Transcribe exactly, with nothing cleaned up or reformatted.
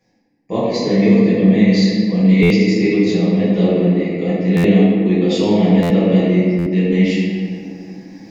Pakistani juhtinud mees on nii Eestis tegutseva metal-bändi Cantilena kui ka Soome metal-bändi Damnation.